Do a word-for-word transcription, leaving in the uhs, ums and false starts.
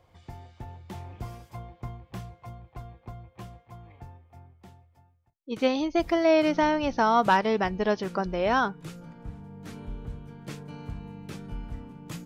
이제 흰색 클레이를 사용해서 말을 만들어 줄 건데요.